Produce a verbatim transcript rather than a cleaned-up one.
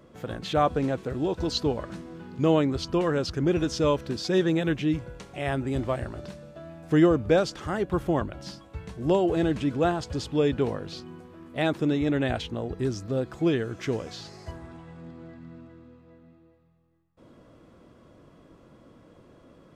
Confident shopping at their local store, knowing the store has committed itself to saving energy and the environment. For your best high performance, low energy glass display doors, Anthony International is the clear choice.